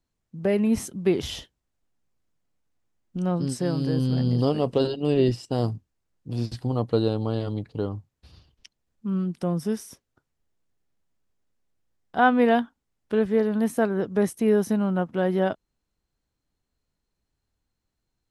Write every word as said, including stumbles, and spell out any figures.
Venice Beach. No sé dónde es Mm, Venice no, la Beach. playa no está. Es como una playa de Miami, creo. Mm, Entonces, ah, mira, prefieren estar vestidos en una playa